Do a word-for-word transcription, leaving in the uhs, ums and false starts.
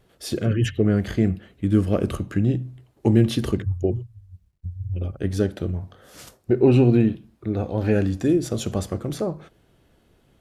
Si un riche commet un crime, il devra être puni au même titre qu'un pauvre. Voilà, exactement. Mais aujourd'hui, là, en réalité, ça ne se passe pas comme ça.